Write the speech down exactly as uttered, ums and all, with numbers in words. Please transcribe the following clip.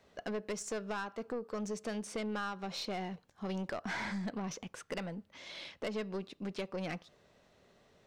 vypisovat, jakou konzistenci má vaše hovínko, váš exkrement. Takže buď, buď jako nějaký